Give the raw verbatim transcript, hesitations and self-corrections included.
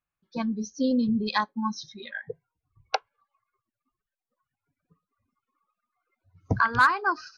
It can be seen in the atmosphere. A line of